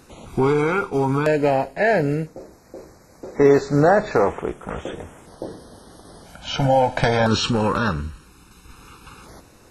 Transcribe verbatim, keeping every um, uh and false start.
where omega n is natural frequency, small k and small n.